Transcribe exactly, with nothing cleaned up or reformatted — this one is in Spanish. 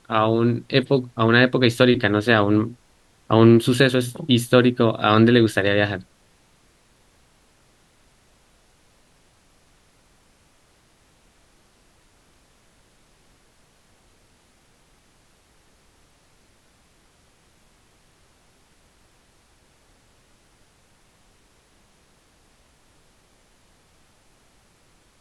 a un epo- a una época histórica, no sé, a un, a un suceso es- histórico, ¿a dónde le gustaría viajar?